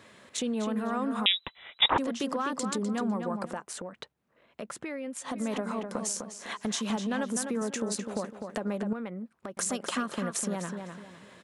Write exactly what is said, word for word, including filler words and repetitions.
She knew in her own heart she would be glad to do no more work of that sort. Experience had made her hopeless, and she had none of the spiritual support that made women like Saint Catherine of Siena.